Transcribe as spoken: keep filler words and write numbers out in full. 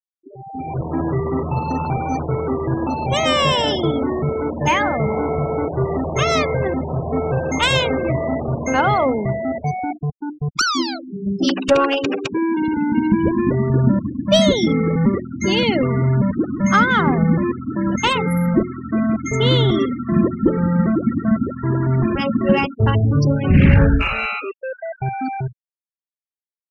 Yay! L M N O. Keep going. B Q R S T. Press the red button to review.